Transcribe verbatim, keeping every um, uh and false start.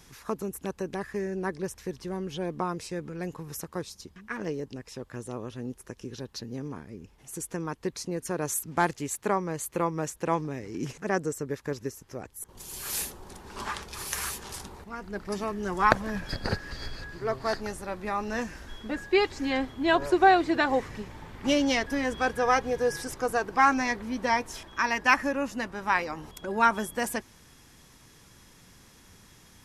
Wchodząc na te dachy nagle stwierdziłam, że bałam się lęku wysokości, ale jednak się okazało, że nic takich rzeczy nie ma i systematycznie coraz bardziej strome, strome, strome i radzę sobie w każdej sytuacji. Ładne, porządne ławy, blok ładnie zrobiony. Bezpiecznie, nie obsuwają się dachówki. Nie, nie, tu jest bardzo ładnie, to jest wszystko zadbane, jak widać, ale dachy różne bywają. Ławy z desek.